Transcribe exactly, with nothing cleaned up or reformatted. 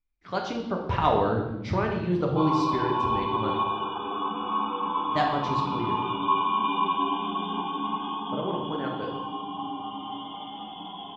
clutching for power, trying to use the Holy Spirit to make money. That much is clear. But I want to point out that